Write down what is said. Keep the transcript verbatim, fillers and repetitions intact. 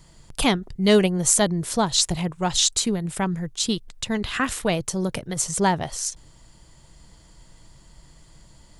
Kemp, noting the sudden flush that had rushed to and from her cheek, turned halfway to look at Missus Levis.